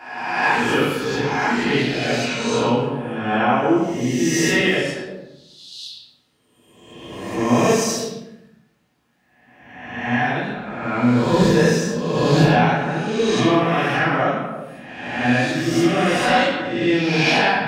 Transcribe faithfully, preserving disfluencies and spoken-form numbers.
Just happy and slow now we say it. What? And I'm going to hold this, hold that, you on my camera, and you want to type in the chat.